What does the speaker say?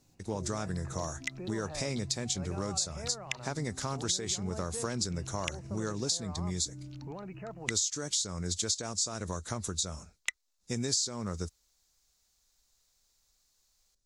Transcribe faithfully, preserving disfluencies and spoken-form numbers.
While driving a car, we are paying attention to road signs, having a conversation with our friends in the car, and we are listening to music. The stretch zone is just outside of our comfort zone. In this zone are the